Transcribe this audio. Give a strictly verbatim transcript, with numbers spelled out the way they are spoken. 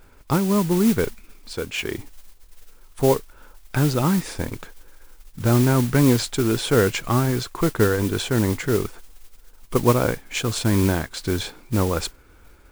"I well believe it," said she, "for, as I think, thou now bringest to the search eyes quicker in discerning truth. But what I shall say next is no less